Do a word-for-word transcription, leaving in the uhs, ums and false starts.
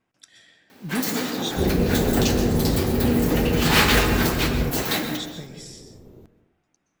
This is a space.